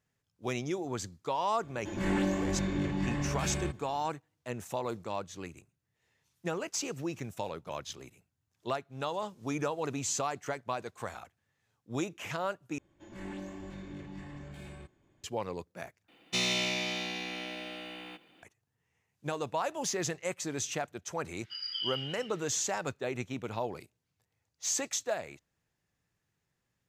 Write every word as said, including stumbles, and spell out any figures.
When he knew it was God making the request, he trusted God and followed God's leading. Now, let's see if we can follow God's leading. Like Noah, we don't want to be sidetracked by the crowd. We can't be... just want to look back. Now, the Bible says in Exodus chapter twenty, remember the Sabbath day to keep it holy. Six days.